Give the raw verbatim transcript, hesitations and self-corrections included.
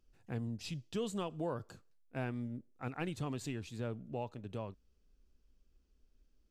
Um, she does not work. Um, and anytime I see her, she's out walking the dog.